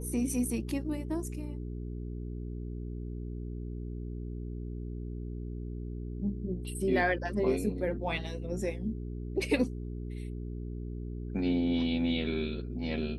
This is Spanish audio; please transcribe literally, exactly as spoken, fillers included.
Sí, sí, sí, qué buenos que... Ujú, sí, la Sí, verdad sería súper con buenas, no sé. ni, ni el, ni el